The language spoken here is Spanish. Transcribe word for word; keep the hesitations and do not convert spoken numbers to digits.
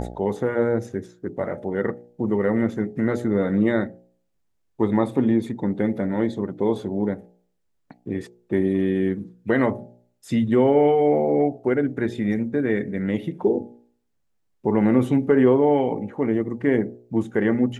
cosas, este, para poder pues, lograr una, ci- una ciudadanía pues más feliz y contenta, ¿no? Y sobre todo segura. Este, bueno, si yo fuera el presidente de, de México, por lo menos un periodo, híjole, yo creo que buscaría mucho